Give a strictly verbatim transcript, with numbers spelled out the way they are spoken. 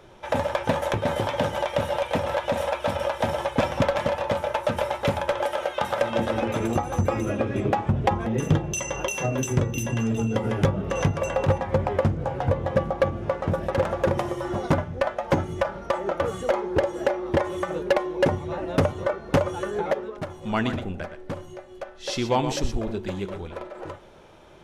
മണിക്കുണ്ടൻ, ശിവാംശുഭൂത തെയ്യക്കോലം.